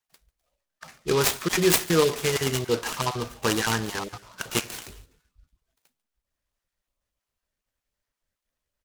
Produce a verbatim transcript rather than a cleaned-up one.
It was previously located in the town of Goiânia.